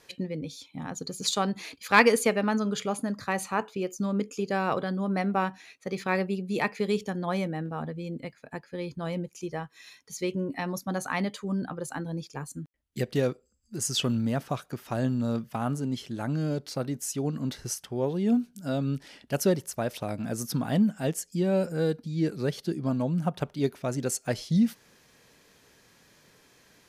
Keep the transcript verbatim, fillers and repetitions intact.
möchten wir nicht. Ja, also das ist schon die Frage ist ja, wenn man so einen geschlossenen Kreis hat, wie jetzt nur Mitglieder oder nur Member, ist ja die Frage, wie wie akquiriere ich dann neue Member oder wie ak akquiriere ich neue Mitglieder? Deswegen, äh, muss man das eine tun, aber das andere nicht lassen. Ihr habt ja, es ist schon mehrfach gefallen, eine wahnsinnig lange Tradition und Historie. Ähm, dazu hätte ich zwei Fragen. Also zum einen, als ihr äh, die Rechte übernommen habt, habt ihr quasi das Archiv